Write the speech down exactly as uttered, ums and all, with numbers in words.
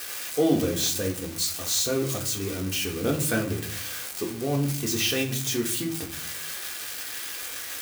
All those statements are so utterly untrue and unfounded that one is ashamed to refute them.